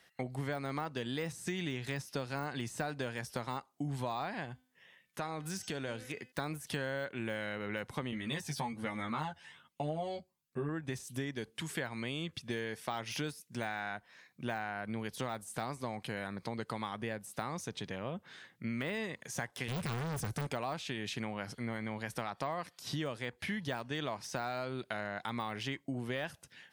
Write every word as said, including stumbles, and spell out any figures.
au gouvernement de laisser les restaurants, les salles de restaurants ouvertes, tandis que le, tandis que le, le premier ministre et son gouvernement ont, eux, décidé de tout fermer puis de faire juste de la, de la nourriture à distance, donc, euh, admettons, de commander à distance, et cetera. Mais ça crée quand même une certaine colère chez, chez nos, nos, nos restaurateurs qui auraient pu garder leur salle euh, à manger ouverte